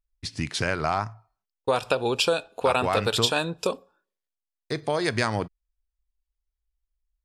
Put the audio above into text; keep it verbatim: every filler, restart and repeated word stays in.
Stix è la quarta voce, quaranta per cento. E poi abbiamo